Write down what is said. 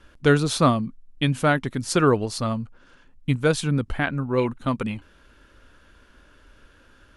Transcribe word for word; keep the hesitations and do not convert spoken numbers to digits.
There's a sum, in fact a considerable sum, invested in the Patent Road Company.